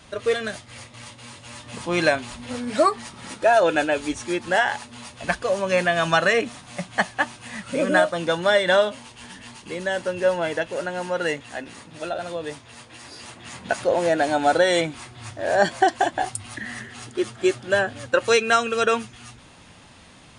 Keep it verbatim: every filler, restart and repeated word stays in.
Trapoy lang na. Trapoy lang. Ano? Ikaw na na biskuit na. Nako mga na nga mare. Hindi na itong gamay, no? Hindi na itong gamay. Dako na nga mare. Wala ka na ko, be. Dako mga na nga mare. Kit-kit na. Trapoy yung naong dong.